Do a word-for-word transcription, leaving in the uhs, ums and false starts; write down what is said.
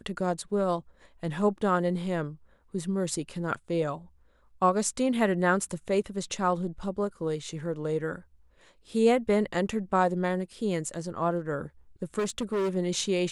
to God's will and hoped on in Him, whose mercy cannot fail. Augustine had announced the faith of his childhood publicly, she heard later. He had been entered by the Manichaeans as an auditor, the first degree of initiation